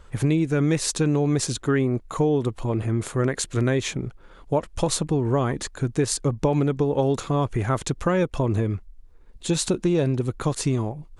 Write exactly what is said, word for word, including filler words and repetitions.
If neither Mister nor Missus Green called upon him for an explanation, what possible right could this abominable old harpy have to prey upon him? Just at the end of a cotillon,